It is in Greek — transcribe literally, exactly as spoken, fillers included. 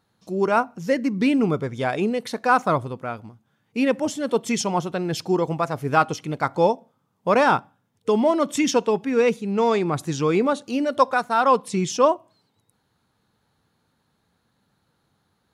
Σκούρα δεν την πίνουμε, παιδιά. Είναι ξεκάθαρο αυτό το πράγμα. Είναι πώς είναι το τσίσο μας όταν είναι σκούρο, έχουν πάθει αφυδάτωση και είναι κακό. Ωραία. Το μόνο τσίσο το οποίο έχει νόημα στη ζωή μας είναι το καθαρό τσίσο